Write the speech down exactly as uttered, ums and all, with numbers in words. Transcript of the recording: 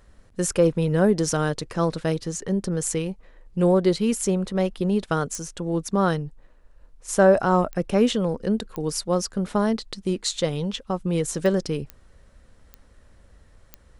This gave me no desire to cultivate his intimacy, nor did he seem to make any advances towards mine, so our occasional intercourse was confined to the exchange of mere civility.